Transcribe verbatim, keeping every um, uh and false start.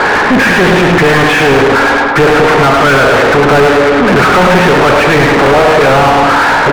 trzydzieści pięć pieców na pelet. Tutaj skończy się właściwie instalacja